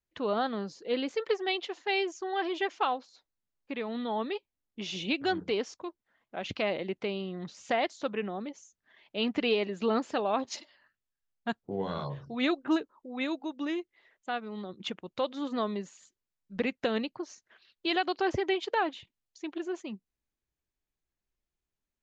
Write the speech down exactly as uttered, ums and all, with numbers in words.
oito anos, ele simplesmente fez um R G falso. Criou um nome Hum. gigantesco. Eu acho que é- ele tem uns sete sobrenomes. Entre eles, Lancelot, Uau. Wilgl- Wilgubli, sabe? Um nome, tipo, todos os nomes britânicos. E ele adotou essa identidade. Simples assim.